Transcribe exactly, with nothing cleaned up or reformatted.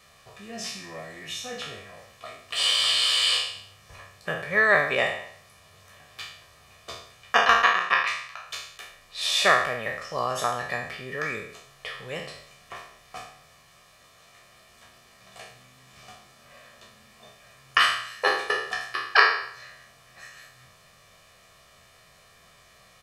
Yes, you are. You're such a help. A pair of you. Sharpen your claws on the computer, you twit.